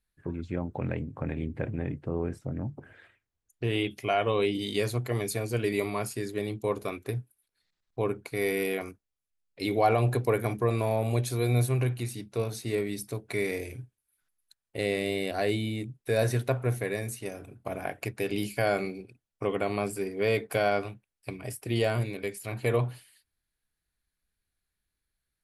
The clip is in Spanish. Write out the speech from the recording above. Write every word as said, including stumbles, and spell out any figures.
posición con la, in- con el internet y todo esto, ¿no? Sí, claro, y eso que mencionas del idioma sí es bien importante, porque igual, aunque por ejemplo no, muchas veces no es un requisito, sí he visto que eh, ahí te da cierta preferencia para que te elijan programas de beca, de maestría en el extranjero.